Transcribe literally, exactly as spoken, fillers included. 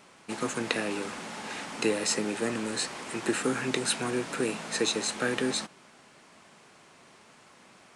of Ontario. They are semi-venomous and prefer hunting smaller prey such as spiders,